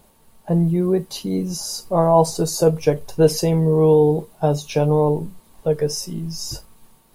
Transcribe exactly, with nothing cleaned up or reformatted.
Annuities are also subject to the same rule as general legacies.